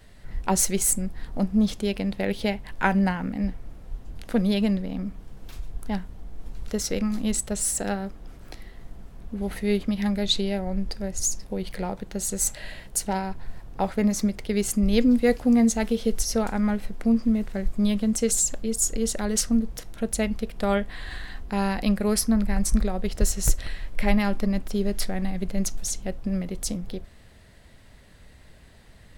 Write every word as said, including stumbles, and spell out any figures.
als Wissen und nicht irgendwelche Annahmen von irgendwem. Ja, deswegen ist das, äh, wofür ich mich engagiere und was, wo ich glaube, dass es zwar, auch wenn es mit gewissen Nebenwirkungen, sage ich jetzt so einmal, verbunden wird, weil nirgends ist, ist, ist alles hundertprozentig toll, äh, im Großen und Ganzen glaube ich, dass es keine Alternative zu einer evidenzbasierten Medizin gibt.